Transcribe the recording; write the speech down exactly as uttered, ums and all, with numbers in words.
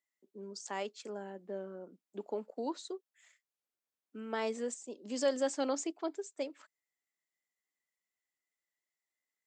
no site lá da do concurso, mas assim, visualização eu não sei quantas tem, por